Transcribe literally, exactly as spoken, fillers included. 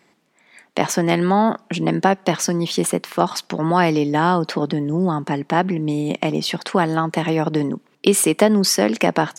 Personnellement, je n'aime pas personnifier cette force. Pour moi, elle est là, autour de nous, impalpable, mais elle est surtout à l'intérieur de nous. Et c'est à nous seuls qu'appartient